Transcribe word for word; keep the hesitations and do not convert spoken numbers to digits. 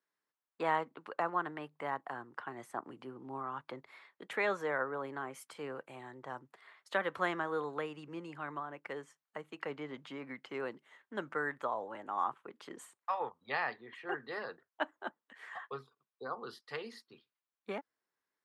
Yeah, I b I wanna make that, um, kinda something we do more often. The trails there are really nice too, and, um, started playing my little lady mini harmonicas. I think I did a jig or two, and and the birds all went off, which is Oh, yeah, you sure did. Was that was tasty. Yeah.